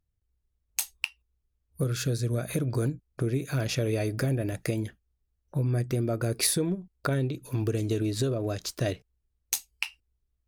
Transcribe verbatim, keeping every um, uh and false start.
Orushozi rwa Elgon ruri aha nsharo ya Uganda na Kenya omu matemba ga Kisumu kandi omu burengyero izooba bwa Kitale.